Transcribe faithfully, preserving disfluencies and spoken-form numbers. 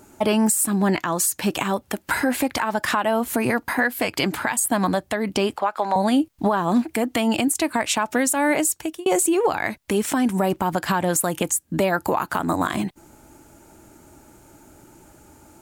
letting someone else pick out the perfect avocado for your perfect impress them on the third date guacamole? Well, good thing Instacart shoppers are as picky as you are. They find ripe avocados like it's their guac on the line.